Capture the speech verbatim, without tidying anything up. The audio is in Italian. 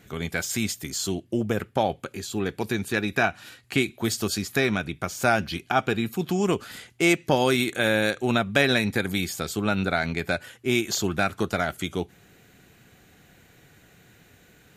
con i tassisti su Uber Pop e sulle potenzialità che questo sistema di passaggi ha per il futuro, e poi eh, una bella intervista sull'andrangheta e sul narcotraffico.